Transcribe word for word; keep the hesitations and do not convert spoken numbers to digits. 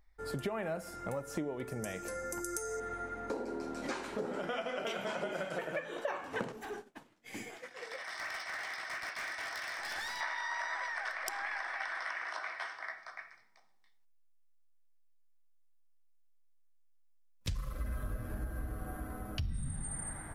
So join us and let's see what we can make.